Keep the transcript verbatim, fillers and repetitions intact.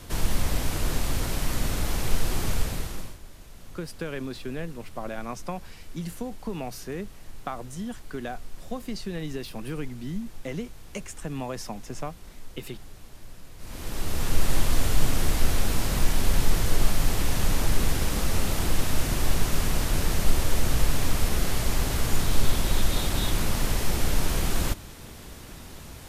Coaster émotionnel dont je parlais à l'instant, il faut commencer par dire que la professionnalisation du rugby, elle est extrêmement récente, c'est ça ? Effectivement.